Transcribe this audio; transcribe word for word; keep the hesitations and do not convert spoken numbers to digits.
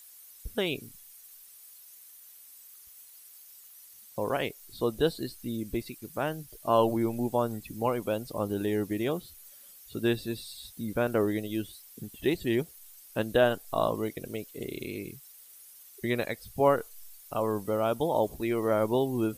plane. Alright, so this is the basic event. Uh, we will move on into more events on the later videos. So this is the event that we're going to use in today's video, and then uh, we're going to make a we're going to export our variable, our player variable, with